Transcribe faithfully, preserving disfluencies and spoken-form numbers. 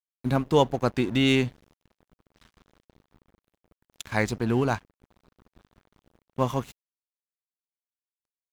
มันทำตัวปกติดีใครจะไปรู้ล่ะว่าเขา